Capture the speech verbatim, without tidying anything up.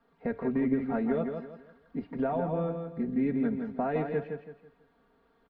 Herr Kollege Fayot, ich glaube, wir leben im Zweifel.